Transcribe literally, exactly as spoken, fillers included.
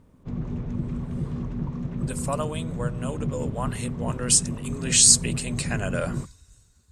The following were notable one-hit wonders in English-speaking Canada.